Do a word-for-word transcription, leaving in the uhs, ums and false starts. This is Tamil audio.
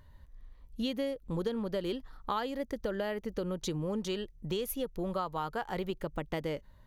இது முதன்முதலில் ஆயிரத்து தொள்ளாயிரத்து தொண்ணூற்றி மூன்றில் தேசிய பூங்காவாக அறிவிக்கப்பட்டது.